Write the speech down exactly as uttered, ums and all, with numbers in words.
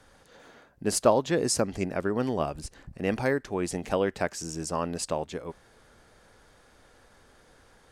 Nostalgia is something everyone loves, and Empire Toys in Keller, Texas is on nostalgia.